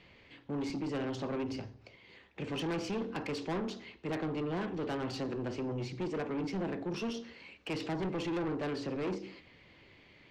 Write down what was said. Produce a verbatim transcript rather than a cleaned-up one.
municipis de la nostra província. Reforcem així aquests fons per a continuar dotant els cent trenta-cinc municipis de la província de recursos que es facin possible augmentar els serveis